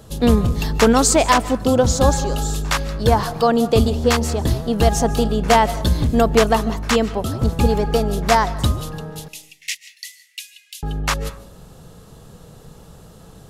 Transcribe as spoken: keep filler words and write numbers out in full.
Mm, conoce a futuros socios, ya, yeah, con inteligencia y versatilidad. No pierdas más tiempo, inscríbete en I D A T.